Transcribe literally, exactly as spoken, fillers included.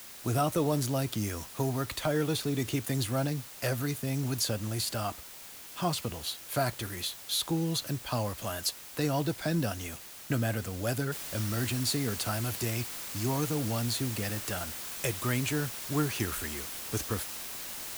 Without the ones like you, who work tirelessly to keep things running, everything would suddenly stop. Hospitals, factories, schools, and power plants, they all depend on you. No matter the weather, emergency, or time of day, you're the ones who get it done. At Grainger, we're here for you with prof-